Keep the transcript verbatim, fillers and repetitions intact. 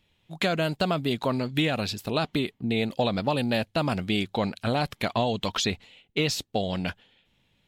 Kun käydään tämän viikon vierasista läpi, niin olemme valinneet tämän viikon lätkäautoksi Espoon